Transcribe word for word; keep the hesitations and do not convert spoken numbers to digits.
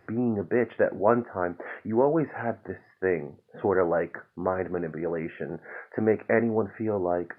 being a bitch that one time, you always had this thing, sort of like mind manipulation, to make anyone feel like,